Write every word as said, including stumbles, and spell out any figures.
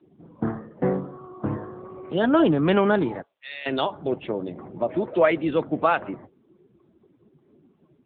E a noi nemmeno una lira. Eh no, Boccioni, va tutto ai disoccupati.